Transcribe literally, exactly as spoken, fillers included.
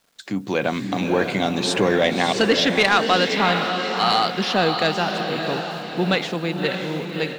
Scooplet. I'm I'm working on this story right now. So this should be out by the time uh, the show goes out to people. We'll make sure we little link